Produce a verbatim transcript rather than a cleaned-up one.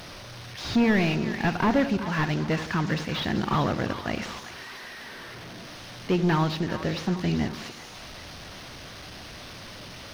hearing of other people having this conversation all over the place. The acknowledgement that there's something that's